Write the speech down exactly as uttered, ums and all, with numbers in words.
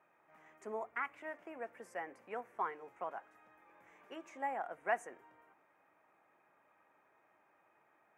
to more accurately represent your final product. Each layer of resin